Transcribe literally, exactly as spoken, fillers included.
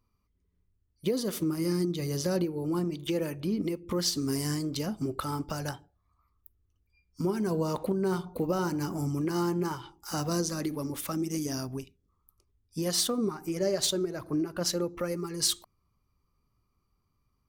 Joseph Mayanja yazaalibwa omwami Gerard ne Prosy Mayanja mu Kampala. Mwana wa kuna ku baana omunaana abaazaalibwa mu famire yaabwe. Yasoma era yasomera ku Nakasero Primary School.